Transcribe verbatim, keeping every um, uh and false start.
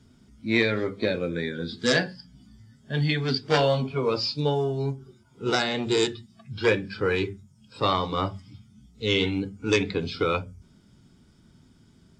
year of Galileo's death, and he was born to a small landed gentry farmer in Lincolnshire.